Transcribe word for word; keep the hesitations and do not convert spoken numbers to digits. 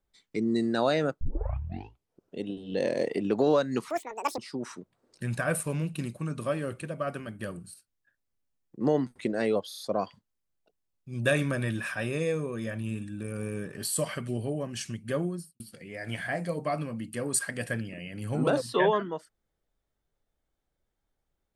ان النوايا ما- ال- اللي جوه النفوس ما بنقدرش نشوفه. انت عارف هو ممكن يكون اتغير كده بعد ما اتجوز. ممكن، ايوه بصراحه. دايما الحياة يعني ال- الصاحب وهو مش متجوز يعني حاجة، وبعد ما بيتجوز حاجة تانية، يعني هو لو بس هو جدع. المفروض